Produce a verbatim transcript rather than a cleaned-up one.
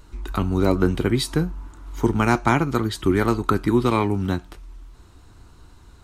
El model d'entrevista formarà part de l'historial educatiu de l'alumnat.